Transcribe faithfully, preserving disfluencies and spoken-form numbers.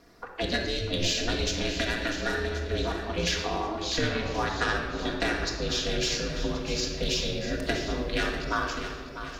Egyedi és megismételhetetlen, még akkor is, ha szörnyű fajtának a termesztése és földkészítéséért technológiát más.